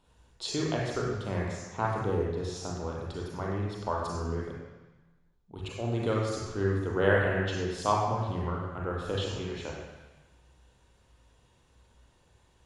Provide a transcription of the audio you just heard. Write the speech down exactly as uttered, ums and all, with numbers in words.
Two expert mechanics have a day to disassemble it into its minutest parts and remove it, which only goes to prove the rare energy of sophomore humor under efficient leadership.